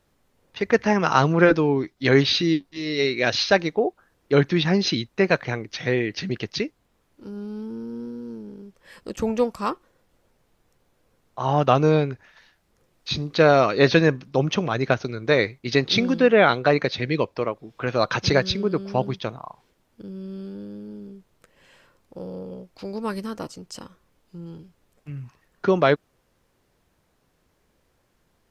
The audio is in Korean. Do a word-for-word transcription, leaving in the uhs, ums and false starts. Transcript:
피크타임은 아무래도 열 시가 시작이고 열두 시, 한 시 이때가 그냥 제일 재밌겠지? 음, 종종 가? 아, 나는 진짜 예전에 엄청 많이 갔었는데 이젠 음, 친구들이랑 안 가니까 재미가 없더라고. 그래서 나 같이 갈 친구들 구하고 음, 있잖아. 음, 어, 궁금하긴 하다, 진짜. 음. 음. 그거 말고